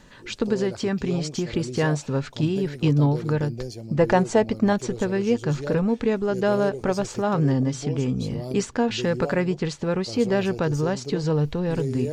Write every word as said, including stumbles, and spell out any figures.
чтобы затем принести христианство в Киев и Новгород. До конца пятнадцатого века в Крыму преобладало православное население, искавшее покровительство Руси даже под властью Золотой Орды.